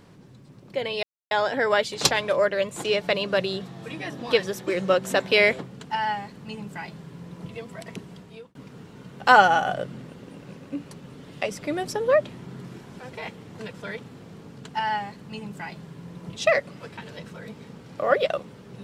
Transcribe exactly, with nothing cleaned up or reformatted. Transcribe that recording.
Gonna yell at her while she's trying to order and see if anybody what do you guys want? Gives us weird looks up here. Uh, medium fry. Medium fry. You? Uh, ice cream of some sort? Okay. McFlurry? Uh, medium fry. Sure. What kind of McFlurry? Oreo.